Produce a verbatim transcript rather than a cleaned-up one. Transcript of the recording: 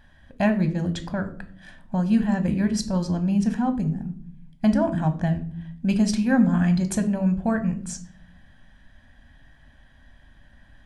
every village clerk, while you have at your disposal a means of helping them, and don't help them because to your mind it's of no importance.